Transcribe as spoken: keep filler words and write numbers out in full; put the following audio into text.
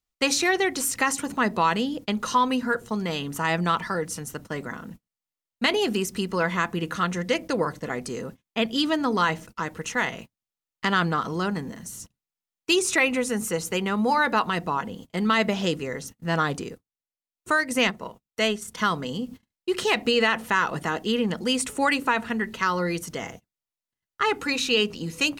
They share their disgust with my body and call me hurtful names I have not heard since the playground. Many of these people are happy to contradict the work that I do and even the life I portray. And I'm not alone in this. These strangers insist they know more about my body and my behaviors than I do. For example, they tell me, "You can't be that fat without eating at least forty-five hundred calories a day. I appreciate that you think